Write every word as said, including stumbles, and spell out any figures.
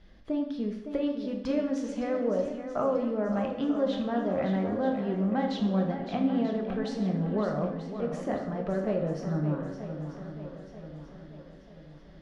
Thank you, thank you, dear Missus Harewood. Oh, you are my English mother, and I love you much more than any other person in the world, except my Barbados mamma.